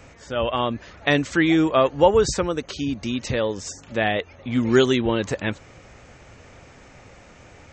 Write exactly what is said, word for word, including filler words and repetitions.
So, um, and for you, uh, what was some of the key details that you really wanted to emphasize